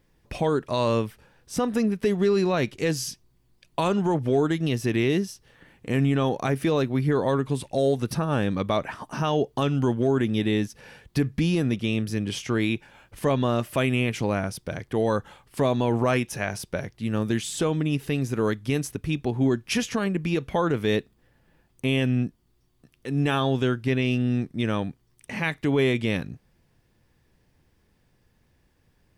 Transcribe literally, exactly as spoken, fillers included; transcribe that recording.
part of something that they really like, as unrewarding as it is. And, you know, I feel like we hear articles all the time about how unrewarding it is to be in the games industry from a financial aspect or from a rights aspect. You know, there's so many things that are against the people who are just trying to be a part of it, and now they're getting, you know, hacked away again.